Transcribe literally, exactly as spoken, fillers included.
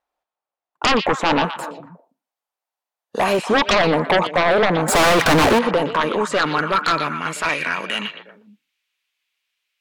Alkusanat. Lähes jokainen kohtaa elämänsä aikana yhden tai useamman vakavamman sairauden.